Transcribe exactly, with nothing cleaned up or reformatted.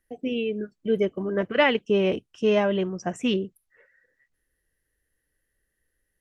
Así nos fluye como natural que, que hablemos así.